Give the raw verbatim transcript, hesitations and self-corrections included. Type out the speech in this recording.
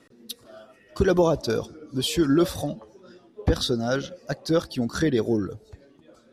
Collaborateurs: Monsieur Lefranc. Personnages, acteurs qui ont créé les rôles.